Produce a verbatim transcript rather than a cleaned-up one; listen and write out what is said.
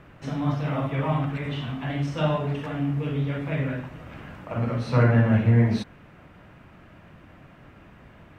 It's a monster of your own creation, and if so, which one will be your favorite? I'm, I'm sorry, man, my hearing's